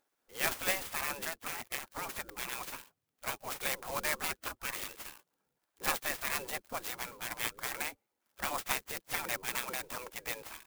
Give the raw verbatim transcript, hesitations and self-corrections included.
यसले सरनजितलाई एप्रोचित बनाउँछ र उसले भूदेवलाई थपडिन्छ। जसले सरनजितको जीवन बर्बाद गर्ने र उसलाई चिच्याउने बनाउने धम्की दिन्छ।